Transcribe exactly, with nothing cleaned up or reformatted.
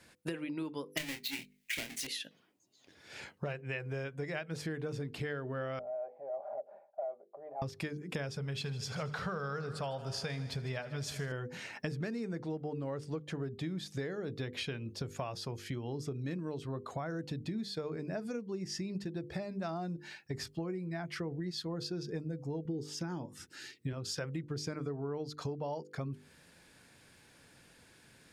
the renewable energy transition. Right, and the, the atmosphere doesn't care where uh, you know, uh, greenhouse gas emissions occur. It's all the same to the atmosphere. As many in the global north look to reduce their addiction to fossil fuels, the minerals required to do so inevitably seem to depend on exploiting natural resources in the global south. You know, seventy percent of the world's cobalt comes